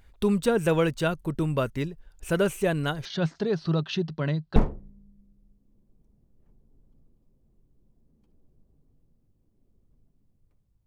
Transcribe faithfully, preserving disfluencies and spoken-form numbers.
तुमच्या जवळच्या कुटुंबातील सदस्यांना शस्त्रे सुरक्षितपणे क